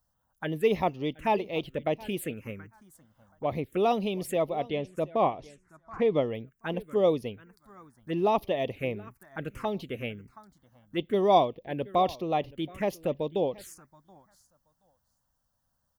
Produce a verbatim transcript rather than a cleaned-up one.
and they had retaliated by teasing him, while he flung himself against the bars, quivering and frozen. They laughed at him and taunted him. They growled and barked like detestable dogs.